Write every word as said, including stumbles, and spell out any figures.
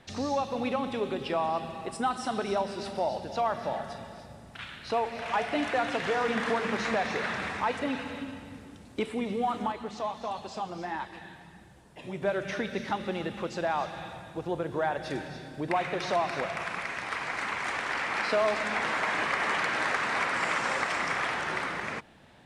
screw up and we don't do a good job, it's not somebody else's fault, it's our fault. So I think that's a very important perspective. I think if we want Microsoft Office on the Mac, we better treat the company that puts it out with a little bit of gratitude. We'd like their software. So